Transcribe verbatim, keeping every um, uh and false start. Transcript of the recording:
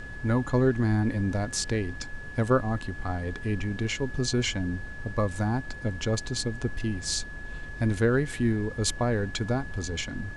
No colored man in that state ever occupied a judicial position above that of Justice of the Peace, and very few aspired to that position.